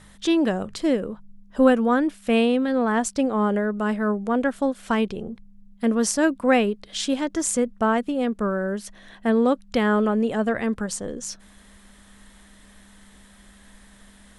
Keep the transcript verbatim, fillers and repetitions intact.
Jingo, too, who had won fame and lasting honor by her wonderful fighting, and was so great she had to sit by the emperors and look down on the other empresses.